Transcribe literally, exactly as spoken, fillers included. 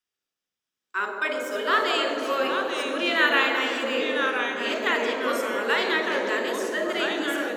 அப்படி சொல்லாதே என்கோய் சூரியநாராயண ஐயரே. நேதாஜி को सोलह नाटक गाने சுதந்திர